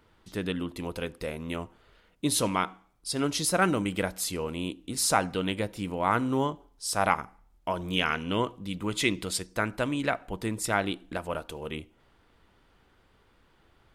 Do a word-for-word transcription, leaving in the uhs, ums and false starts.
dell'ultimo trentennio. Insomma, se non ci saranno migrazioni, il saldo negativo annuo sarà ogni anno di duecentosettantamila potenziali lavoratori.